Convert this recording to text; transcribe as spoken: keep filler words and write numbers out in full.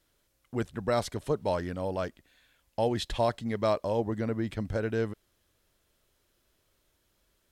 with Nebraska football, you know, like always talking about, oh, we're going to be competitive.